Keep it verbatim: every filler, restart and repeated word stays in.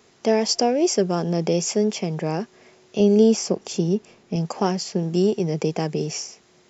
there are stories about Nadasen Chandra Eng Lee Seok Chee and Kwa Soon Bee in the database